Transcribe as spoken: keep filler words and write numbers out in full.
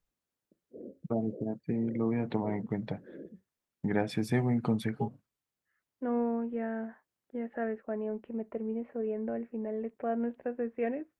Vale, ya te lo voy a tomar en cuenta. Gracias, eh, buen consejo. No, ya, ya sabes, Juan, y aunque me termines odiando al final de todas nuestras sesiones,